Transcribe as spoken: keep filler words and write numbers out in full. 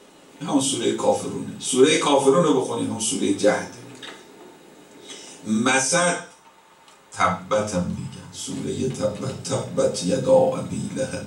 همون سوره کافرونه. سوره کافرون رو بخونید، همون سوره جهد. مسد تبت هم میگن، سوره تبت تبت یدا ابی لهب